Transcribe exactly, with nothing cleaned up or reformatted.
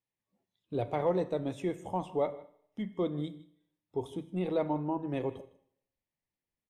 La parole est à Monsieur François Pupponi, pour soutenir l'amendement numéro trois.